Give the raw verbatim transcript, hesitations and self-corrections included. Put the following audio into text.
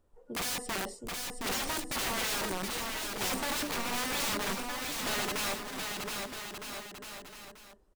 Gracias, gracias. Gracias por hablarme.